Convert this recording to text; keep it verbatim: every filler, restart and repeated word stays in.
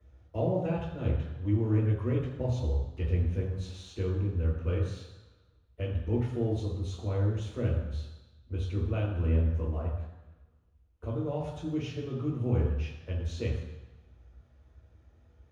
All that night we were in a great bustle, getting things stowed in their place, and boatfuls of the squire's friends, Mister Blandly and the like, coming off to wish him a good voyage and safe.